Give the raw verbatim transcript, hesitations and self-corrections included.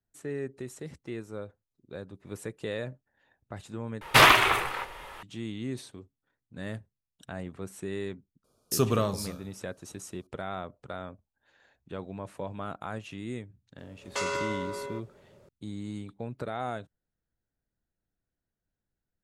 você ter certeza, é, do que você quer, a partir do momento que de isso, né? Aí você, eu te Sobrosa. recomendo iniciar T C C para para de alguma forma agir, né, agir sobre isso e encontrar